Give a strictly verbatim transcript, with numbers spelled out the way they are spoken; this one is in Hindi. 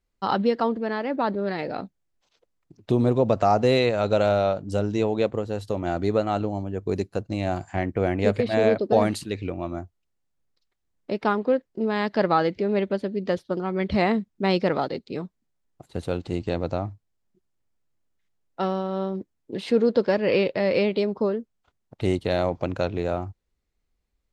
अभी अकाउंट बना रहे हैं, बाद में बनाएगा? तू मेरे को बता दे, अगर अ, जल्दी हो गया प्रोसेस तो मैं अभी बना लूंगा, मुझे कोई दिक्कत नहीं है, हैंड टू हैंड, या ठीक फिर है, शुरू मैं तो कर। पॉइंट्स लिख लूंगा मैं। एक काम कर, मैं करवा देती हूँ, मेरे पास अभी दस पंद्रह मिनट है, मैं ही करवा देती हूँ। अच्छा चल ठीक है, बता। अ, शुरू तो कर, एटीएम खोल। ठीक है, ओपन कर लिया।